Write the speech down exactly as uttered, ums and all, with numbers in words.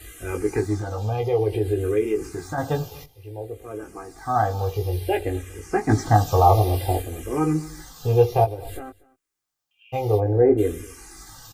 uh, because you've got omega, which is in radians per second. If you multiply that by time, which is in seconds, the seconds cancel out on the top and the bottom. You just have a angle in radians.